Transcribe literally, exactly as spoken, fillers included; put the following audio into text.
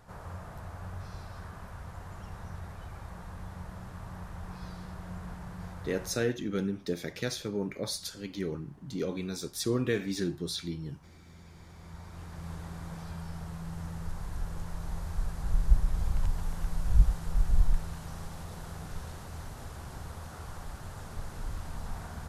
Derzeit übernimmt der Verkehrsverbund Ostregion die Organisation der Wieselbuslinien.